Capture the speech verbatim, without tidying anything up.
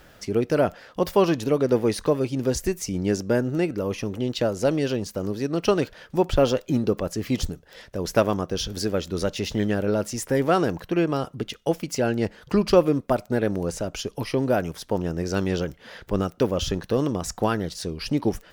Reutera otworzyć drogę do wojskowych inwestycji niezbędnych dla osiągnięcia zamierzeń Stanów Zjednoczonych w obszarze indo-pacyficznym. Ta ustawa ma też wzywać do zacieśnienia relacji z Tajwanem, który ma być oficjalnie kluczowym partnerem U S A przy osiąganiu wspomnianych zamierzeń. Ponadto Waszyngton ma skłaniać sojuszników